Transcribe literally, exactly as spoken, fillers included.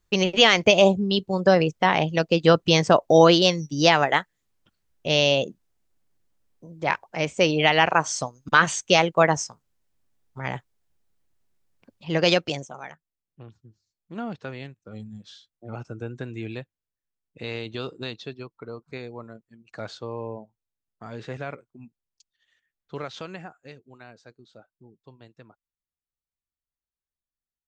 Definitivamente es mi punto de vista, es lo que yo pienso hoy en día, ¿verdad? Eh, ya, es seguir a la razón, más que al corazón, ¿verdad? Es lo que yo pienso, ¿verdad? Ujú. No, está bien, está bien, es, es bastante entendible. Eh, yo, de hecho, yo creo que, bueno, en mi caso, a veces la, r- cum- tu razón es, es una esa que usas, tu, tu mente más.